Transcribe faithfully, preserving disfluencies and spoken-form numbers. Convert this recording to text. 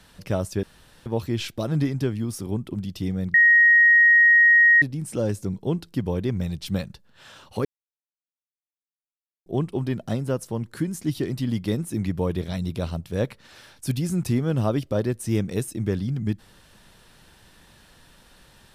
Podcast wird jede Woche spannende Interviews rund um die Themen Dienstleistung und Gebäudemanagement. Heute und um den Einsatz von künstlicher Intelligenz im Gebäudereinigerhandwerk. Zu diesen Themen habe ich bei der C M S in Berlin mit